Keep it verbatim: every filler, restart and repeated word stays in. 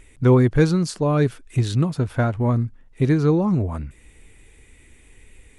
Though a peasant's life is not a fat one, it is a long one.